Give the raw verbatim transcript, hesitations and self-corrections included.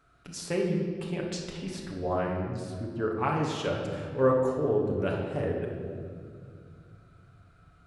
But say you can't taste wines with your eyes shut or a cold in the head.